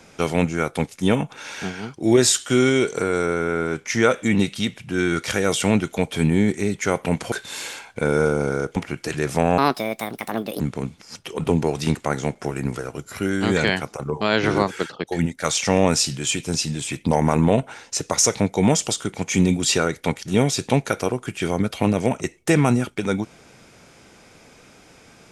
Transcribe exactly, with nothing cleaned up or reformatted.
as vendu à ton client, Mhm. ou est-ce que euh, tu as une équipe de création de contenu et tu as ton propre, euh, par exemple, télévente, Vente, t'as un catalogue de... bon, d'onboarding par exemple pour les nouvelles recrues, Ok. un catalogue Ouais, je vois de un peu le truc. communication, ainsi de suite, ainsi de suite. Normalement, c'est par ça qu'on commence parce que quand tu négocies avec ton client, c'est ton catalogue que tu vas mettre en avant et tes manières pédagogiques